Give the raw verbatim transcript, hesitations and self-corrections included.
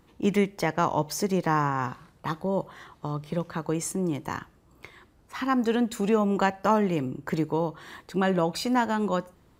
잃을 자가 없으리라 라고 어, 기록하고 있습니다. 사람들은 두려움과 떨림, 그리고 정말 넋이 나간 것